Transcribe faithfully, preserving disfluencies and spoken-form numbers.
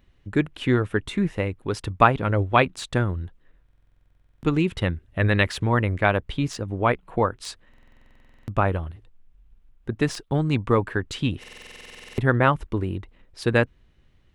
good cure for toothache was to bite on a white stone. Believed him, and the next morning got a piece of white quartz, bite on it. But this only broke her teeth, made her mouth bleed, so that